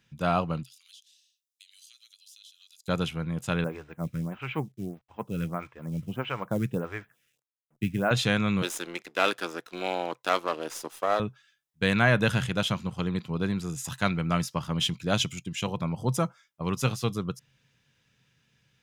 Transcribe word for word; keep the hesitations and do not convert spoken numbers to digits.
עמדה ארבע, עמדה חמש. במיוחד בכדורסל של עודד קטש, ואני יצא לי להגיד את זה כמה פעמים. אני חושב שהוא פחות רלוונטי. אני גם חושב שמכבי תל אביב, בגלל שאין לנו איזה מגדל כזה כמו טאבר סופל, בעיניי הדרך היחידה שאנחנו יכולים להתמודד עם זה, זה שחקן בעמדה מספר חמש עם קליעה, שפשוט תמשוך אותם החוצה, אבל הוא צריך לעשות את זה